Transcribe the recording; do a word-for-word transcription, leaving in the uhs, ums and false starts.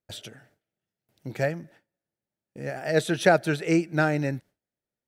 Esther. Okay? Yeah, Esther chapters eight, nine, and